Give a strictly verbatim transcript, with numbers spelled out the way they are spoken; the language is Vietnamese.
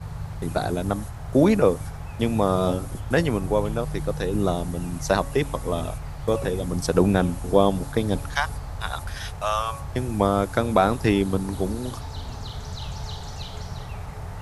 hiện tại là năm cuối rồi, nhưng mà nếu như mình qua bên đó thì có thể là mình sẽ học tiếp, hoặc là có thể là mình sẽ đổi ngành qua một cái ngành khác. À, ờ, nhưng mà căn bản thì mình cũng